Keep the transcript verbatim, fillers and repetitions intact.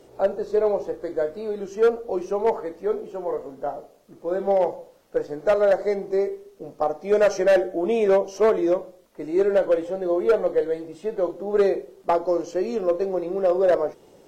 Antes éramos expectativa, ilusión, hoy somos gestión y somos resultados. Y podemos presentarle a la gente un partido nacional unido, sólido, que lidera una coalición de gobierno que el veintisiete de octubre va a conseguir, no tengo ninguna duda, la mayoría.